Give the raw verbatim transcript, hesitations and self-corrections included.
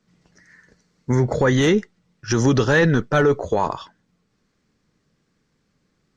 Vous croyez ? Je voudrais ne pas le croire.